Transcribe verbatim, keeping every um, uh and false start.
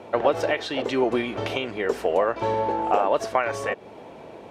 Let's actually do what we came here for. Uh, let's find a stand.